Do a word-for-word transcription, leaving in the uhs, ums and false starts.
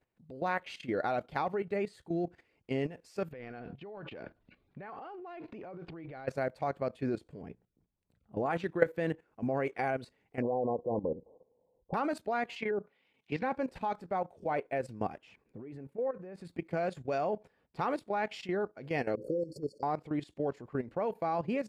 Blackshear out of Calvary Day School in Savannah, Georgia. Now, unlike the other three guys that I've talked about to this point, Elijah Griffin, Amari Adams, and Ryan Montgomery, Thomas Blackshear, he's not been talked about quite as much. The reason for this is because, well, Thomas Blackshear, again, according to his On three Sports recruiting profile, he has